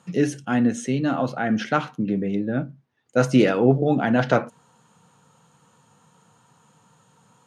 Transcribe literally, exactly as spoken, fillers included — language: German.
ist eine Szene aus einem Schlachtengemälde, das die Eroberung einer Stadt